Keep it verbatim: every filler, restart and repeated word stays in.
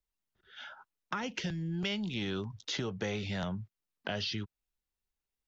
I commend you to obey him as you